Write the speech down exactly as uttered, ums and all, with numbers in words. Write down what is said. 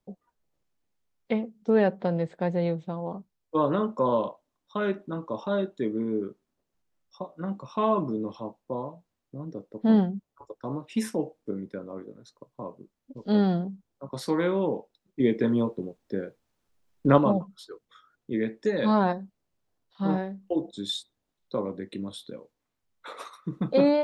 え、どうやったんですか、じゃあ、ゆうさんは。は、なんか、生え、なんか生えてる、は、なんかハーブの葉っぱなんだったかな。なんうん、かたま、フィソップみたいなのあるじゃないですか、ハーブ。わうかる。ん。なんかそれを入れてみようと思って、生なんでお、すよ。入れて、はい、なんかはい。放置したらできましたよ。え